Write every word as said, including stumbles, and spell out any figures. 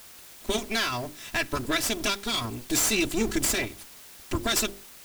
Quote now at Progressive dot com to see if you could save. Progressive...